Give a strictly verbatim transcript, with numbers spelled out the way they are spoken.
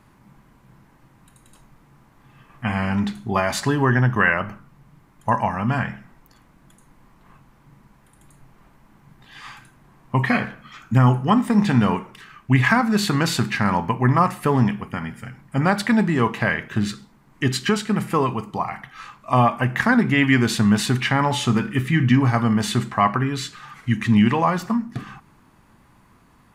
And lastly, we're going to grab our R M A. Okay, now one thing to note, we have this emissive channel, but we're not filling it with anything. And that's going to be okay, because it's just going to fill it with black. Uh, I kind of gave you this emissive channel so that if you do have emissive properties, you can utilize them.